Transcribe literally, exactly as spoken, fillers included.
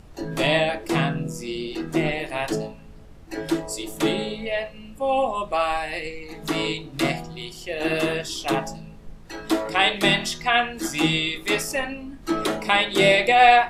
Wer kann sie erraten? Sie fliehen vorbei wie nächtliche Schatten. Kein Mensch kann sie wissen, kein Jäger